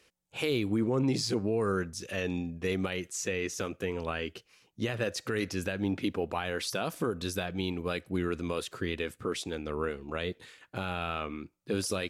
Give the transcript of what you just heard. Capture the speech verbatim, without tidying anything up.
hey, we won these awards, and they might say something like, yeah, that's great. Does that mean people buy our stuff, or does that mean like we were the most creative person in the room, right? Um, it was like,